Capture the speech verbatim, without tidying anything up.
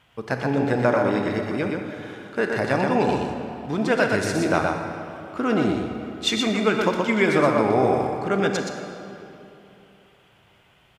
뭐 대통령 된다라고 얘기를 했고요. 그래서 대장동이 문제가 됐습니다. 그러니 지금 이걸 덮기 위해서라도 그러면